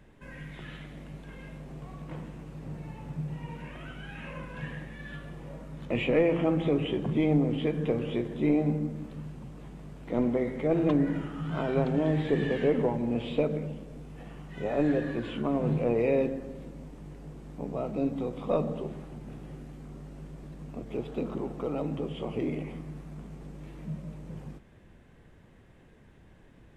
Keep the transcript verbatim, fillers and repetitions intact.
إشعياء خمسة وستين وستة وستين كان بيتكلم على الناس اللي رجعوا من السبي، لألا تسمعوا الآيات وبعدين تتخضوا وتفتكروا الكلام ده صحيح.